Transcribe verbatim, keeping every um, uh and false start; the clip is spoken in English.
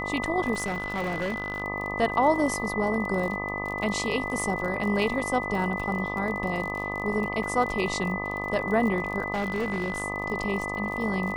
She told herself, however, that all this was well and good, and she ate the supper and laid herself down upon the hard bed with an exaltation that rendered her oblivious to taste and feeling.